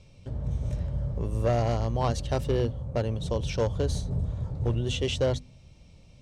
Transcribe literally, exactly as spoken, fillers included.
و ما از کف برای مثال شاخص حدود شش درصد